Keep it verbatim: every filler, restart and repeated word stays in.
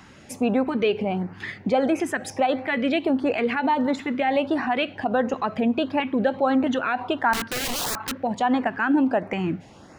इस वीडियो को देख रहे हैं जल्दी से सब्सक्राइब कर दीजिए, क्योंकि इलाहाबाद विश्वविद्यालय की हर एक खबर जो ऑथेंटिक है, टू द पॉइंट है, जो आपके काम के आप तक पहुँचाने का काम हम करते हैं।